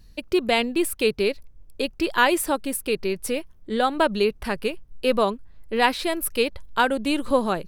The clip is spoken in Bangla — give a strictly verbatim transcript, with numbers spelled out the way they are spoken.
একটি ব্যান্ডি স্কেটের একটি আইস হকি স্কেটের চেয়ে লম্বা ব্লেড থাকে এবং রাশিয়ান স্কেট আরও দীর্ঘ হয়।